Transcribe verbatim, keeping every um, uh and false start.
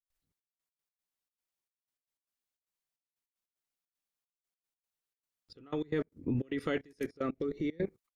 So now we have modified this example here.